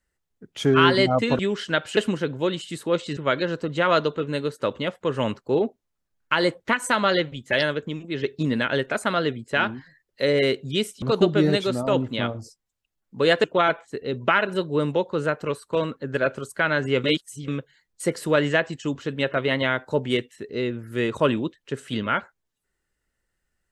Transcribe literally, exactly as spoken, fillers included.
Czy Ale ty por... już na przykład muszę gwoli ścisłości zwrócić uwagę, że to działa do pewnego stopnia w porządku, ale ta sama lewica, ja nawet nie mówię, że inna, ale ta sama lewica mm. jest tylko no, do pewnego stopnia. Bo ja ten przykład bardzo głęboko zatroskana zjawiskiem seksualizacji czy uprzedmiotawiania kobiet w Hollywood czy w filmach.